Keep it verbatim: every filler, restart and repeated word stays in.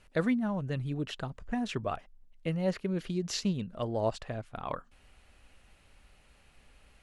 Every now and then he would stop a passerby and ask him if he had seen a lost half hour.